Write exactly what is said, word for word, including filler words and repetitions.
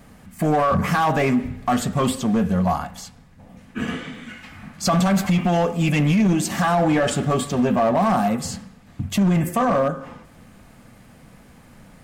for how they are supposed to live their lives. Sometimes people even use how we are supposed to live our lives to infer